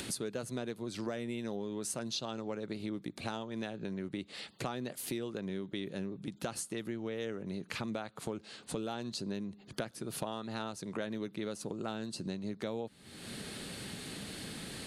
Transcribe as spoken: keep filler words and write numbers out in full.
So it doesn't matter if it was raining or it was sunshine or whatever, he would be plowing that, and he would be plowing that field, and it would be and it would be dust everywhere, and he'd come back for for lunch, and then back to the farmhouse, and Granny would give us all lunch, and then he'd go off.